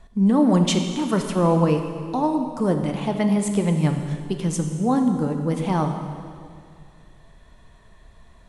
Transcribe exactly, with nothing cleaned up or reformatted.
No one should ever throw away all good that heaven has given him because of one good withheld.